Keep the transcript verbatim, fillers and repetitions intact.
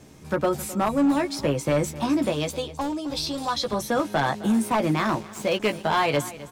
For both small and large spaces, Anabay is the only machine washable sofa inside and out. Say goodbye to